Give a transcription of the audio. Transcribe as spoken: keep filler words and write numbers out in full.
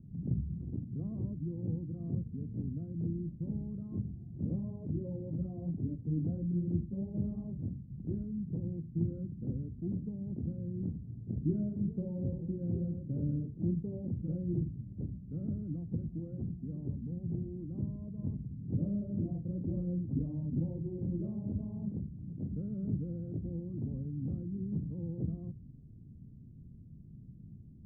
Radiografię tulej emisora, radiografię tulej emisora, święto święte punto seis, ciento siete punto seis, de la frecuencia modulada, de la frecuencia modulada, que de polvo en la emisora.